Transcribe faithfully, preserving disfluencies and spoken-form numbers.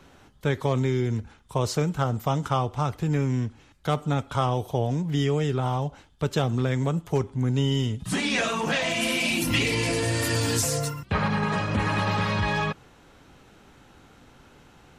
แต่ก่อนอื่นขอเชิญฐานฟังข่าวภาคที่หนึ่งกับนักข่าวของ วี โอ เอ ลาวประจำแรงวันพุธมื้อนี้ วี โอ เอ News